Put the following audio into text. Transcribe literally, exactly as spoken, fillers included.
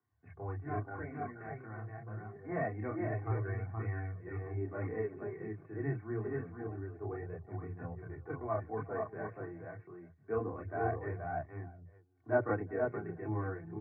Boy, not crazy background. Yeah, you don't need a hundred experience. You need like it, like it, it is really, it is really, really the way that it was built. And it took a lot of foresight to actually, actually build it like that. And, and that's where I think that's where the tour and